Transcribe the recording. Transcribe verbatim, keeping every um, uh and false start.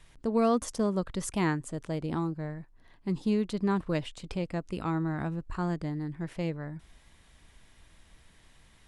The world still looked askance at Lady Ongar, and Hugh did not wish to take up the armour of a paladin in her favour.